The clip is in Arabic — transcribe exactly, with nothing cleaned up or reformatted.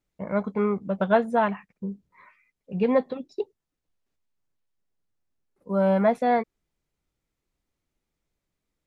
يعني انا كنت م- بتغذى على حاجتين: الجبنه التركي، ومثلا